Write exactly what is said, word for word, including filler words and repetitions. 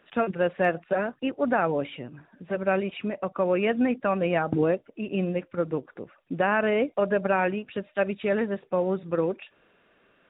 szczodre serca i udało się. Zebraliśmy około jednej tony jabłek i innych produktów. Dary odebrali przedstawiciele zespołu Zbrucz.